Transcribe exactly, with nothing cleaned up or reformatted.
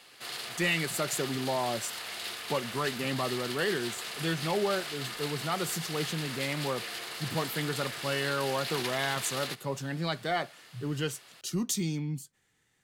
dang, it sucks that we lost, but great game by the Red Raiders. There's nowhere, there's, there was not a situation in the game where you point fingers at a player or at the refs or at the coach or anything like that. It was just two teams